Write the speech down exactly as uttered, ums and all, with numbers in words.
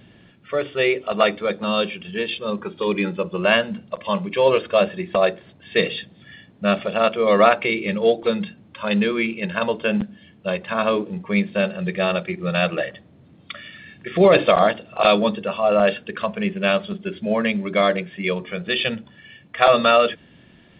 Firstly, I'd like to acknowledge the traditional custodians of the land upon which all our Sky-City sites sit. Ngā Whakatau Ōrākei in Auckland, Tainui in Hamilton, Ngāi Tahoe in Queenstown, and the Kaurna people in Adelaide. Before I start, I wanted to highlight the company's announcements this morning regarding C E O transition. Callum Mallet,